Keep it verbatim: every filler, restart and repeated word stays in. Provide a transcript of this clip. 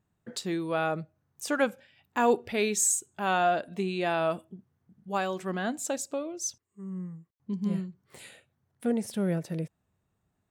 to um, sort of outpace uh, the uh, wild romance, I suppose. Mm. Mm-hmm. Yeah. Funny story I'll tell you.